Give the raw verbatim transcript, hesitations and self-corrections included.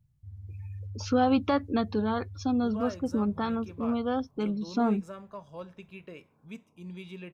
Su hábitat natural son los तुझा bosques montanos exam आहे. húmedos de ठीक आहे. दोनों Luzón. एग्जाम का हॉल तिकीट आहे विथ इन्व्हिजिलेटर